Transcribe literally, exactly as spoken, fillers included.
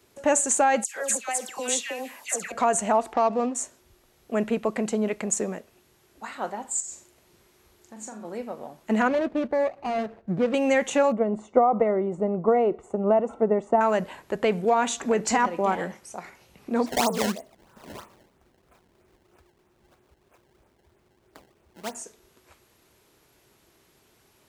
Pesticides, herbicide pollution cause health problems when people continue to consume it. Wow, that's that's unbelievable. And how many people are giving their children strawberries and grapes and lettuce for their salad that they've washed with tap water? Sorry. No problem. That's